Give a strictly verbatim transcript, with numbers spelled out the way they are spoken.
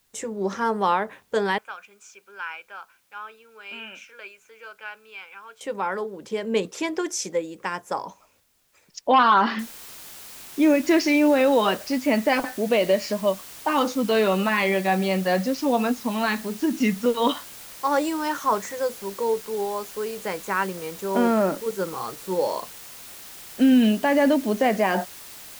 去武汉玩儿，本来早晨起不来的，然后因为嗯。吃了一次热干面，然后去玩了五天，每天都起得一大早。哇，因为就是因为我之前在湖北的时候，到处都有卖热干面的，就是我们从来不自己做。哦，因为好吃的足够多，所以在家里面就嗯不怎么做。嗯，大家都不在家